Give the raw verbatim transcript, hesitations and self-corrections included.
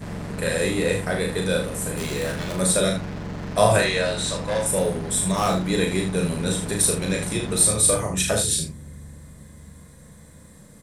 كأي أي حاجة كده رفاهية يعني. أنا مثلا اه هي ثقافة وصناعة كبيرة جدا والناس بتكسب منها كتير، بس أنا الصراحة مش حاسس إن